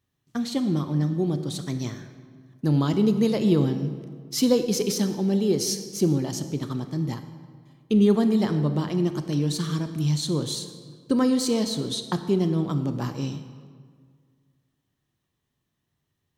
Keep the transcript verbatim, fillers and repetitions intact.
ang siyang maunang bumato sa kanya. Nang marinig nila iyon, sila'y isa-isang umalis simula sa pinakamatanda. Iniwan nila ang babaeng nakatayo sa harap ni Jesus. Tumayo si Jesus at tinanong ang babae,